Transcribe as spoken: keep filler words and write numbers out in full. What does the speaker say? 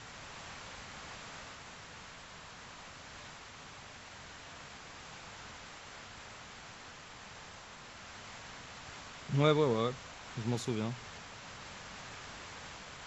Ouais, ouais, ouais, je m'en souviens.